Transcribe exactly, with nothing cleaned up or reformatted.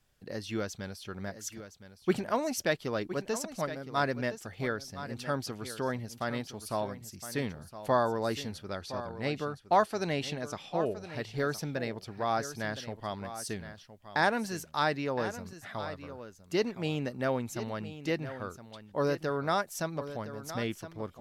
as U S Minister to Mexico. We can only speculate what this appointment might have meant for Harrison in terms of restoring his financial solvency sooner, for our relations with our southern neighbor, or for the nation as a whole had Harrison been able to rise to national prominence sooner. Adams's idealism, however, didn't mean that knowing someone didn't hurt, or that there were not some appointments made for political